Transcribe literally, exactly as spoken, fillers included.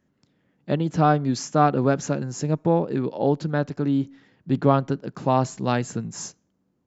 anytime you start a website in Singapore it will automatically be granted a class license